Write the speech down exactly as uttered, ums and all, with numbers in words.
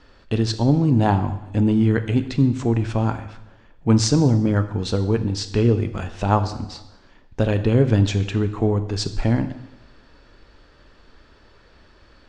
It is only now, in the year eighteen forty-five, when similar miracles are witnessed daily by thousands, that I dare venture to record this apparent